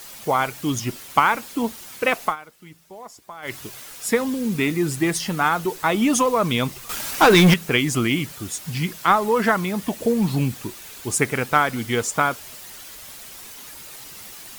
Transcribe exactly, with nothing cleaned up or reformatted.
quartos de parto, pré-parto e pós-parto, sendo um deles destinado a isolamento, além de três leitos de alojamento conjunto. O secretário de Estado